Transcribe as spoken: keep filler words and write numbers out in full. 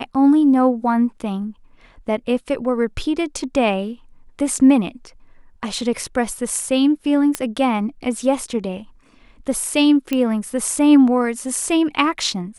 I only know one thing, that if it were repeated today, this minute, I should express the same feelings again as yesterday. The same feelings, the same words, the same actions.